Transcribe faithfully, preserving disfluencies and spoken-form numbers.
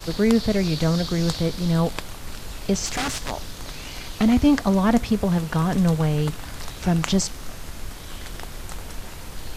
agree with it or you don't agree with it, you know, is stressful. And I think a lot of people have gotten away from just